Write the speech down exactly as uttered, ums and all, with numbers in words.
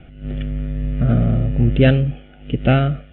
Nah, kemudian kita